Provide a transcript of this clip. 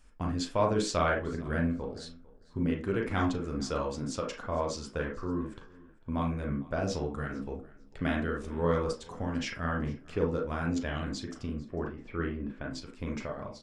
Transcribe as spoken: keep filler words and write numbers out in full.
On his father's side were the Grenvilles, who made good account of themselves in such cause as they approved, among them Basil Grenville, commander of the Royalist Cornish army, killed at Lansdowne in sixteen forty-three in defence of King Charles.